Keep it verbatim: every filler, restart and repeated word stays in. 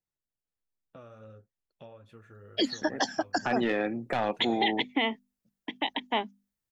呃，哦，就是是我差不多。参年尬夫，